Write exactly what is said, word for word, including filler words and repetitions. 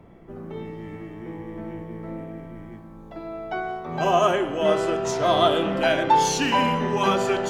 I was a child and she was a